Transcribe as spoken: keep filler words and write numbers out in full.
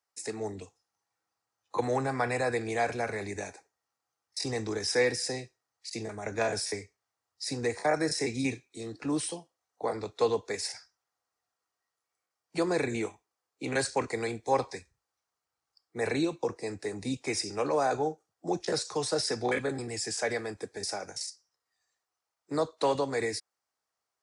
este mundo, como una manera de mirar la realidad, sin endurecerse, sin amargarse, sin dejar de seguir incluso cuando todo pesa. Yo me río, y no es porque no importe. Me río porque entendí que si no lo hago, muchas cosas se vuelven innecesariamente pesadas. No todo merece